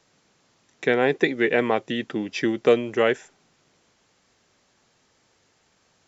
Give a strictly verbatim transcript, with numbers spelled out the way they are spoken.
Can I Take The M R T to Chiltern Drive